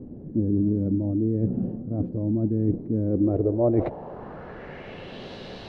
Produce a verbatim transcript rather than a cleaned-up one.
مانع رفت آمد مردمان